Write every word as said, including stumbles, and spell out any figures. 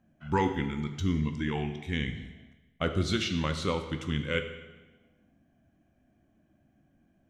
broken in the tomb of the old king. I position myself between Ed